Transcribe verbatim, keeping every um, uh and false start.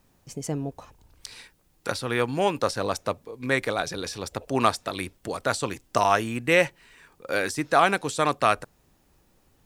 niin sen mukaan. Tässä oli jo monta sellaista meikäläiselle sellaista punaista lippua. Tässä oli taide. Sitten aina kun sanotaan, että